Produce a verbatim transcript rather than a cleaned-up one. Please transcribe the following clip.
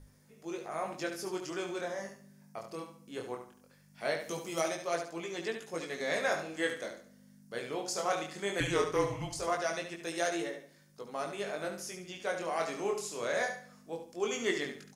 पूरे आम जन से वो जुड़े हुए रहे। अब तो ये है टोपी वाले तो आज पोलिंग एजेंट खोजने गए हैं ना मुंगेर तक, भाई लोकसभा लिखने नहीं हो तो लोकसभा जाने की तैयारी है। तो माननीय अनंत सिंह जी का जो आज रोड शो है वो पोलिंग एजेंट